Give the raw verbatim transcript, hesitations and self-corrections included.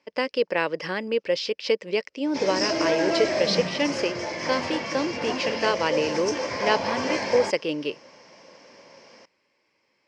पात्रता के प्रावधान में प्रशिक्षित व्यक्तियों द्वारा आयोजित प्रशिक्षण से काफी कम तीक्ष्णता वाले लोग लाभान्वित हो सकेंगे।